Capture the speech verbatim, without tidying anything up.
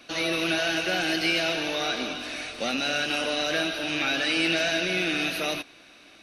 آخرنا بادي الرأي وما نرى لكم علينا من فضل